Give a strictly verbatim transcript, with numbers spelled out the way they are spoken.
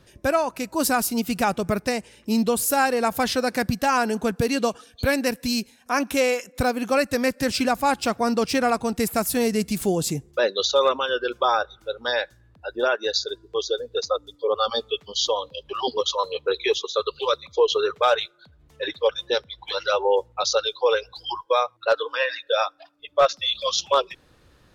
Però che cosa ha significato per te indossare la fascia da capitano in quel periodo, prenderti anche, tra virgolette, metterci la faccia quando c'era la contestazione dei tifosi? Beh, indossare la maglia del Bari per me, al di là di essere tifoso dell'Inter, è stato il coronamento di un sogno, di un lungo sogno, perché io sono stato prima tifoso del Bari e ricordo i tempi in cui andavo a San Nicola in curva la domenica, i pasti consumati